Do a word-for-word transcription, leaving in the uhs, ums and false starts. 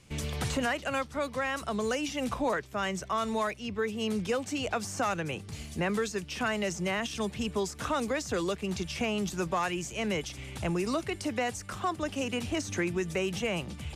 Tonight on our program, a Malaysian court finds Anwar Ibrahim guilty of sodomy. Members of China's National People's Congress are looking to change the body's image. And we look at Tibet's complicated history with Beijing.